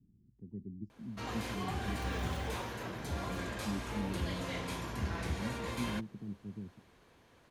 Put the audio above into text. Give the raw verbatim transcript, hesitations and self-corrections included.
какой-то бес...